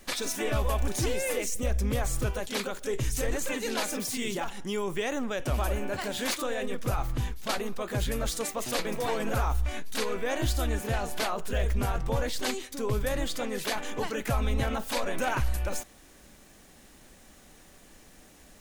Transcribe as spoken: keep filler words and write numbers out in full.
счастливого пути. Здесь нет места таким, как ты. Цели среди нас эм си. Я не уверен в этом. Парень, докажи, что я не прав. Парень, покажи, на что способен твой нрав. Ты уверен, что не зря сдал трек на отборочный? Ты уверен, что не зря упрекал меня на форуме? Да, да.